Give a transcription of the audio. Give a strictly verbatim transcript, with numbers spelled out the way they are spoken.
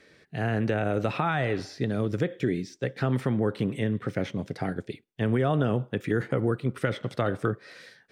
and uh, the highs, you know, the victories that come from working in professional photography. And we all know, if you're a working professional photographer,